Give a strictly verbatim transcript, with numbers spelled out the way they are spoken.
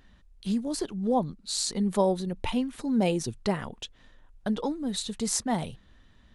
He was at once involved in a painful maze of doubt and almost of dismay.